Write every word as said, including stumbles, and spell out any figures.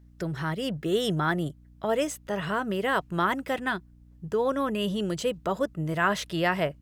तुम्हारी बेईमानी और इस तरह मेरा अपमान करना, दोनों ने ही मुझे बहुत निराश किया है।